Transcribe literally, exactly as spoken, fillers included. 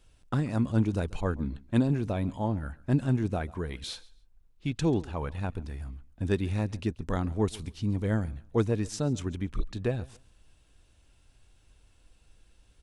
I am under thy pardon, and under thine honor, and under thy grace." He told how it happened to him, and that he had to get the brown horse for the king of Erin, or that his sons were to be put to death.